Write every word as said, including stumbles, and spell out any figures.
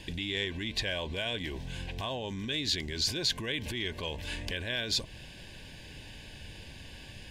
D A retail value. How amazing is this great vehicle? It has